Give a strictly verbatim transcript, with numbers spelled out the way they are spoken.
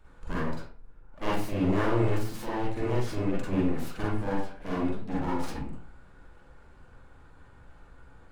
Part. I see now a slight connection between discomfort and devotion.